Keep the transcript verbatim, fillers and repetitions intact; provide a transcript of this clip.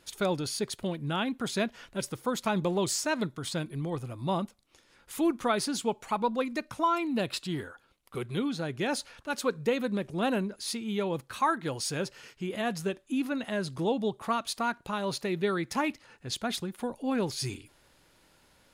fell to six point nine percent. That's the first time below seven percent in more than a month. Food prices will probably decline next year. Good news, I guess. That's what David McLennan, C E O of Cargill, says. He adds that even as global crop stockpiles stay very tight, especially for oilseed.